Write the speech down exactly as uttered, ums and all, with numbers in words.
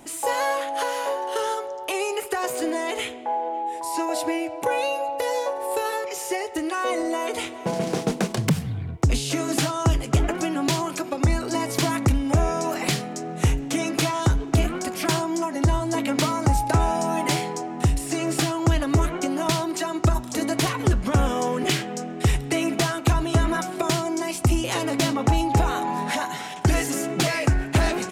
in the stars tonight, so watch me bring the fire, set the night light. Shoes on, get up in the morning, cup of milk, let's rock and roll. King Kong, kick the drum, rolling on like a rolling stone. Sing song when I'm walking home, jump up to the top of the brown. Ding dong, call me on my phone, nice tea and I got my ping pong. Huh. This is gay, heavy,